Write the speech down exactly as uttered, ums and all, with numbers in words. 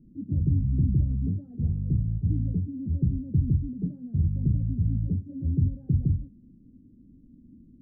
I profili di Banca Italia, bigliettini paginati in filigrana, stampati su sezione numerale.